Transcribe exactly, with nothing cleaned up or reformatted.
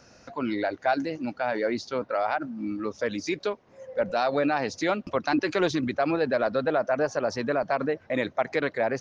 con el alcalde, nunca se había visto trabajar, los felicito, verdad, buena gestión. Importante que los invitamos desde las dos de la tarde hasta las seis de la tarde en el Parque Recrear